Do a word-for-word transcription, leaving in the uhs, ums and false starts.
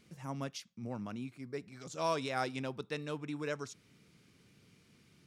how much more money you could make. He goes, oh yeah, you know, but then nobody would ever